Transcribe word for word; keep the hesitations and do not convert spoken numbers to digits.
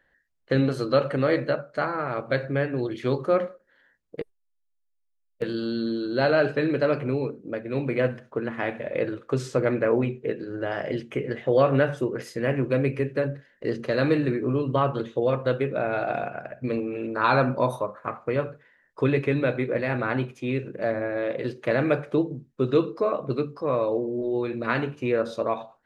فيلم ذا دارك نايت ده بتاع باتمان والجوكر. ال- لا لا، الفيلم ده مجنون مجنون بجد في كل حاجة. القصة جامدة أوي، ال- الك- الحوار نفسه، السيناريو جامد جدا. الكلام اللي بيقولوه لبعض الحوار ده بيبقى من عالم آخر حرفيا. كل كلمة بيبقى لها معاني كتير. آه الكلام مكتوب بدقة بدقة، والمعاني كتير الصراحة.